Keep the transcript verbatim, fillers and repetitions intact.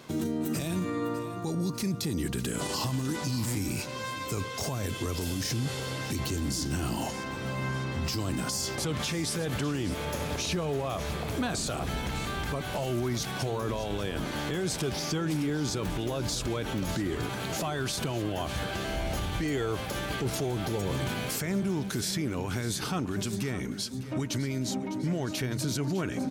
And what we'll continue to do. Hummer E V, the quiet revolution begins now. Join us. So chase that dream. Show up. Mess up. But always pour it all in. Here's to thirty years of blood, sweat, and beer. Firestone Walker. Beer before glory. FanDuel Casino has hundreds of games, which means more chances of winning.